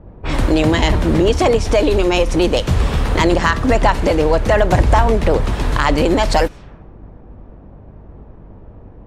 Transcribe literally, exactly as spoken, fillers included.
ನಿಮ್ಮ ಮೀಸಲು ಇಷ್ಟಲ್ಲಿ ನಿಮ್ಮ ಹೆಸರಿದೆ, ನನಗೆ ಹಾಕಬೇಕಾಗ್ತದೆ, ಒತ್ತಡ ಬರ್ತಾ ಉಂಟು, ಆದ್ದರಿಂದ ಸ್ವಲ್ಪ